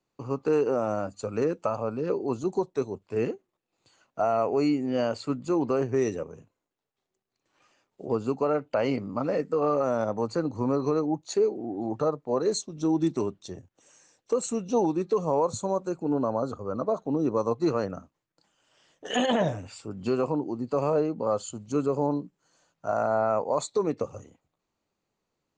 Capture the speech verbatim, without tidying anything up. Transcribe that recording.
হতে আ চলে তাহলে অজু করতে, করতে আ ওই আ সূর্য উদয় হয়ে যাবে। অজু করার টাইম মানে তো আ বলছেন ঘুমের ঘোরে উঠছে, উ উঠার পরে সূর্য উদিত হচ্ছে। তো সূর্য উদিত হওয়ার সময়তে কোনো নামাজ হবে না বা কোনো ইবাদতই হয় না। সূর্য যখন উদিত হয় বা সূর্য যখন আ অস্তমিত হয়